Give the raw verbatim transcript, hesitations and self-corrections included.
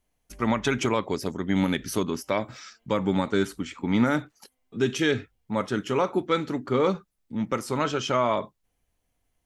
Despre Marcel Ciolacu o să vorbim în episodul ăsta, Barbu Mateescu și cu mine. De ce Marcel Ciolacu? Pentru că un personaj așa